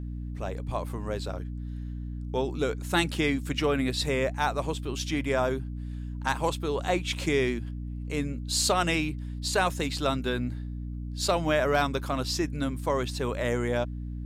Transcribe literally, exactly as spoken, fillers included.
plate apart from Rezo. Well, look, thank you for joining us here at the Hospital Studio at Hospital H Q in sunny southeast London, somewhere around the kind of Sydenham, Forest Hill area.